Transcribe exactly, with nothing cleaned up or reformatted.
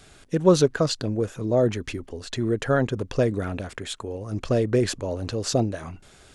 It was a custom with the larger pupils to return to the playground after school and play baseball until sundown.